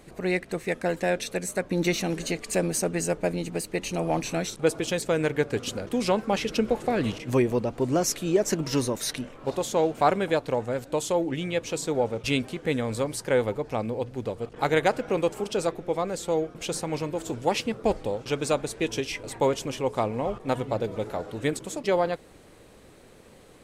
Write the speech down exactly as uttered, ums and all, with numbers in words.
projektów jak L T E czterysta pięćdziesiąt, gdzie chcemy sobie zapewnić bezpieczną łączność. Bezpieczeństwo energetyczne. Tu rząd ma się z czym pochwalić. Wojewoda podlaski Jacek Brzozowski. Bo to są farmy wiatrowe, to są linie przesyłowe dzięki pieniądzom z Krajowego Planu Odbudowy. Agregaty prądotwórcze zakupowane są przez samorządowców właśnie po to, żeby zabezpieczyć społeczność lokalną na wypadek blackoutu. Więc to są działania